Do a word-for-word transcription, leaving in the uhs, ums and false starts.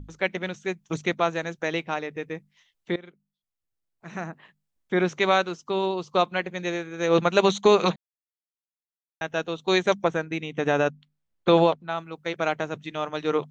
उसका टिफिन उसके उसके पास जाने से पहले ही खा लेते थे। फिर फिर उसके बाद उसको उसको अपना टिफिन दे देते थे, वो मतलब उसको था तो उसको ये सब पसंद ही नहीं था ज्यादा। तो वो अपना हम लोग का ही पराठा सब्जी नॉर्मल जो रो-